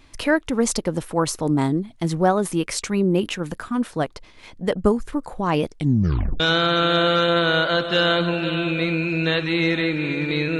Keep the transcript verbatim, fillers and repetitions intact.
Characteristic of the forceful men, as well as the extreme nature of the conflict, that both were quiet and